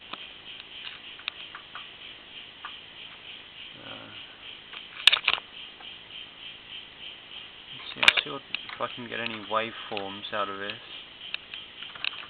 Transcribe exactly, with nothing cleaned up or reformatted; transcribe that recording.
Uh, let's see, I'll see what, if I can get any waveforms out of this.